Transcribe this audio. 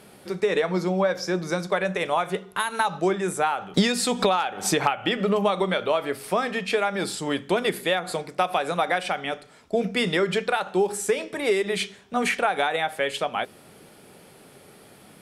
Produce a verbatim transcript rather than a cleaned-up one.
teremos um U F C duzentos e quarenta e nove anabolizado. Isso, claro, se Khabib Nurmagomedov, fã de tiramisu, e Tony Ferguson, que tá fazendo agachamento com um pneu de trator, sempre eles não estragarem a festa mais.